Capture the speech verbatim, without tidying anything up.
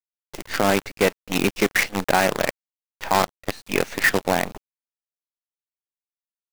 to try to get the Egyptian dialect taught as the official language.